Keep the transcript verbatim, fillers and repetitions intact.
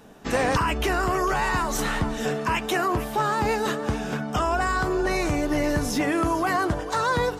I can rest, I can fire. All I need is you and I.